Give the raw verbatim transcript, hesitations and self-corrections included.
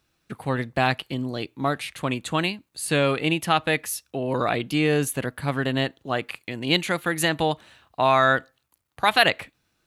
recorded back in late March twenty twenty. So any topics or ideas that are covered in it, like in the intro, for example, are prophetic.